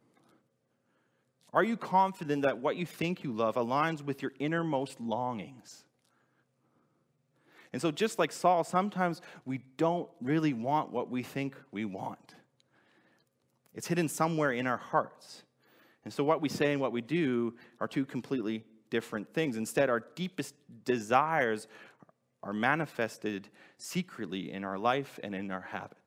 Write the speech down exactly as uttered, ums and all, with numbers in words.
Are you confident that what you think you love aligns with your innermost longings? And so just like Saul, sometimes we don't really want what we think we want. It's hidden somewhere in our hearts. And so what we say and what we do are two completely different things. Instead, our deepest desires are manifested secretly in our life and in our habits.